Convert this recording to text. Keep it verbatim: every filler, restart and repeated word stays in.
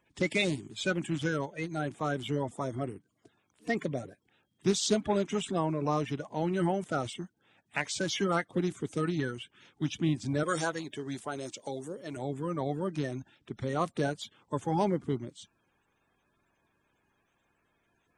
Take AIM, seven two zero, eight nine five, zero five zero zero. Think about it. This simple interest loan allows you to own your home faster, access your equity for thirty years, which means never having to refinance over and over and over again to pay off debts or for home improvements.